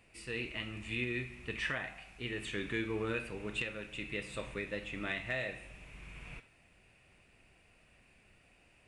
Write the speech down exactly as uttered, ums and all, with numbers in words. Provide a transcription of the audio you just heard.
See and view the track either through Google Earth or whichever G P S software that you may have.